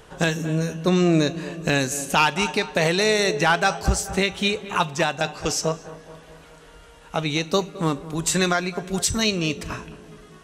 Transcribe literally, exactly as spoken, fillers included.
तुम शादी के पहले ज़्यादा खुश थे कि अब ज़्यादा खुश हो? अब ये तो पूछने वाली को पूछना ही नहीं था।